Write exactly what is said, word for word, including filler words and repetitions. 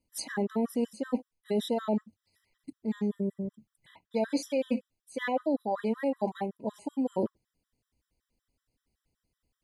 强东西就很需要嗯有一些加入我，因为我们我父母